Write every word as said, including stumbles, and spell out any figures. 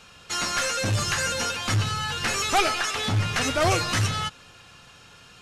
هلا ابو داوود